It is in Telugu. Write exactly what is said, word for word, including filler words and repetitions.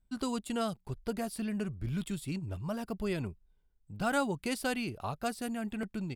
తో వచ్చిన కొత్త గ్యాస్ సిలిండర్ బిల్లు చూసి నమ్మలేకపోయాను. ధర ఒకేసారి ఆకాశాన్ని అంటినట్టుంది!